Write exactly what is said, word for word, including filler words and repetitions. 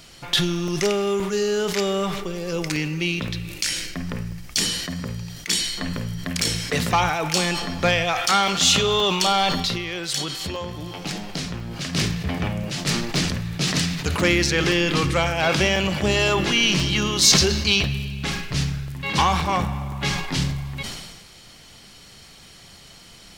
To the river where we meet. If I went there, I'm sure my tears would flow. The crazy little drive-in where we used to eat. Uh-huh.